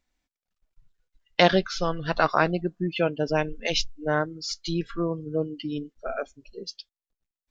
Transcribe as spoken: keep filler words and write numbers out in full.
Erickson hat auch einige Bücher unter seinem echten Namen Steve Rune Lundin veröffentlicht.